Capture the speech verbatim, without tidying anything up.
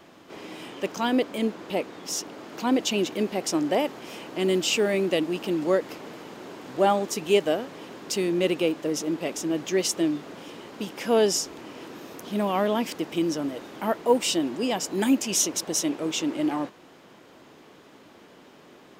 The climate impacts, climate change impacts on that, and ensuring that we can work well together to mitigate those impacts and address them, because, you know, our life depends on it. Our ocean, we are ninety-six percent ocean in our